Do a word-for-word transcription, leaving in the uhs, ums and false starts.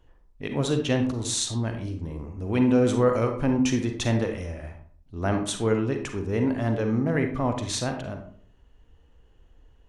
It was a gentle summer evening. The windows were open to the tender air. Lamps were lit within, and a merry party sat at